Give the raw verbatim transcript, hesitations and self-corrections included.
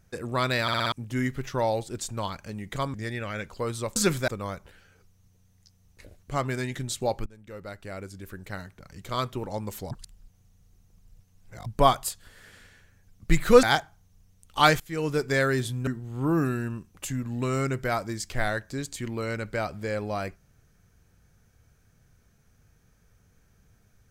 run out, do your patrols, it's night, and you come at the end of the night, and it closes off of that night. Pardon me, and then you can swap and then go back out as a different character. You can't do it on the fly. Yeah. But because of that, I feel that there is no room to learn about these characters, to learn about their, like,